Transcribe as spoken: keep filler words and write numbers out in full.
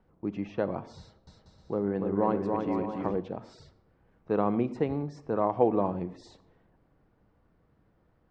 would you show us where we're in the right, would you encourage us, that our meetings, that our whole lives